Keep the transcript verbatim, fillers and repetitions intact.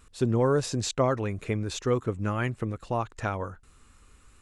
Sonorous and startling came the stroke of nine from the clock tower.